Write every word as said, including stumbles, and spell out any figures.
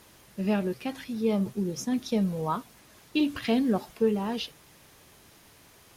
Vers le quatrième ou le cinquième mois, ils prennent leur pelage.